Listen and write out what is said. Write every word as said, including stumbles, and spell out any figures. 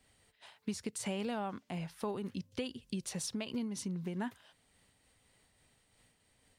Vi skal tale om at få en idé i Tasmanien med sine venner,